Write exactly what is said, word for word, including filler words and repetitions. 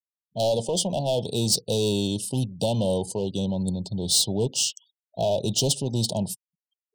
Uh, the first one I have is a free demo for a game on the Nintendo Switch. Uh, it just released on